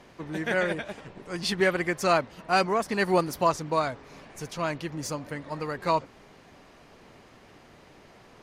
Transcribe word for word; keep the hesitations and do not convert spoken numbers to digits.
Probably very. You should be having a good time. Um, we're asking everyone that's passing by to try and give me something on the red carpet.